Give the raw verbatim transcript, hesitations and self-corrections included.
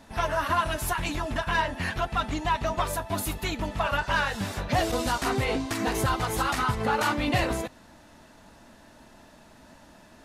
Karaharang sa iyong daan kapag ginagawa sa positibong paraan. Heto na kami, nagsama-sama, Carabiners.